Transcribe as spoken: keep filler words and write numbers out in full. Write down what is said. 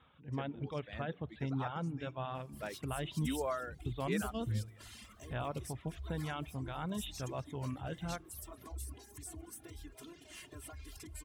Ich meine, ein Golf drei vor zehn Jahren, der war vielleicht nichts Besonderes. Ja, oder vor fünfzehn Jahren schon gar nicht. Da war es so ein Alltag.